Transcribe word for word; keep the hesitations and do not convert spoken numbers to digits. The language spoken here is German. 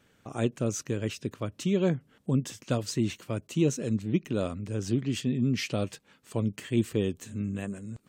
altersgerechte Quartiere und darf sich Quartiersentwickler der südlichen Innenstadt von Krefeld nennen.